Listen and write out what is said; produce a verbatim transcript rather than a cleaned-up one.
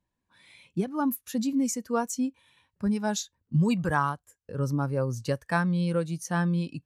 Ja byłam w przedziwnej sytuacji, ponieważ mój brat rozmawiał z dziadkami, rodzicami i